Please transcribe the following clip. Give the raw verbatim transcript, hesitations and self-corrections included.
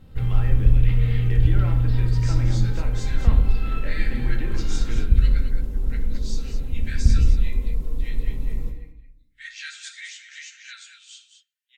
Reliability. If your office is coming unstuck, phones. Everything we do is as good as...